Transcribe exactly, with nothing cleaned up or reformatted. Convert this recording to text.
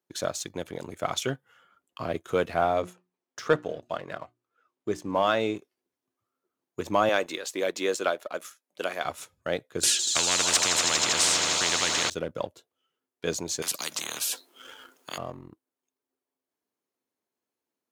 success significantly faster. I could have triple by now with my with my ideas, the ideas that I've I've that I have, right? Because a lot of this came from ideas, creative ideas that I built, businesses, ideas. Um,